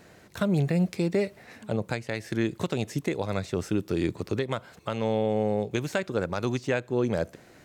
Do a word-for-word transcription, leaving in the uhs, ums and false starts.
官民連携であの開催することについてお話をするということで、まあ、あのウェブサイトで窓口役を今やって